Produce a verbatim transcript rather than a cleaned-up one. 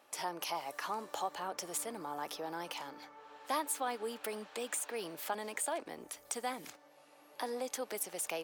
Term care can't pop out to the cinema like you and I can. That's why we bring big screen fun and excitement to them. A little bit of escape